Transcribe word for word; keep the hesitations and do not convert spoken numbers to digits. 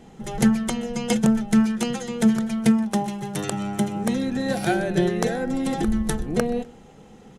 ميلي عليا ميلي